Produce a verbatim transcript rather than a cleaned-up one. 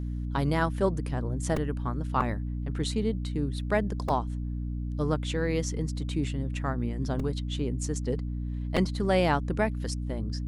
I now filled the kettle and set it upon the fire, and proceeded to spread the cloth, a luxurious institution of Charmian's on which she insisted, and to lay out the breakfast things.